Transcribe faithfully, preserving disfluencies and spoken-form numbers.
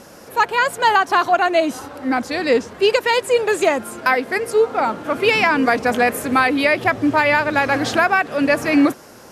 Verkehrsmeldertag oder nicht? Natürlich. Wie gefällt es Ihnen bis jetzt? Ah, ich finde es super. Vor vier Jahren war ich das letzte Mal hier. Ich habe ein paar Jahre leider geschlabbert und deswegen muss